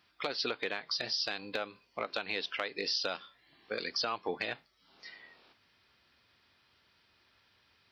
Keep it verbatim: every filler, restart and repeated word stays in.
closer look at Access, and um, what I've done here is create this uh, little example here.